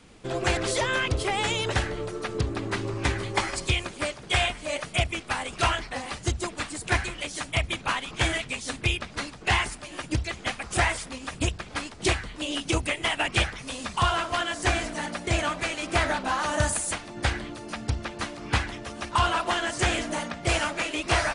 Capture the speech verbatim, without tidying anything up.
When John came, skinhead, deadhead, everybody gone back. Situation, speculation, everybody irrigation. Beat me, bash me, you can never trash me. Hit me, kick me, you can never get me. All I wanna say is that they don't really care about us. All I wanna say is that